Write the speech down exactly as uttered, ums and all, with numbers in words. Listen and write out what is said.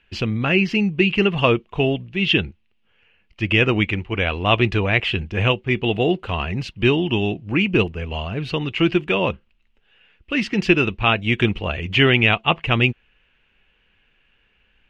this amazing beacon of hope called Vision. Together we can put our love into action to help people of all kinds build or rebuild their lives on the truth of God. Please consider the part you can play during our upcoming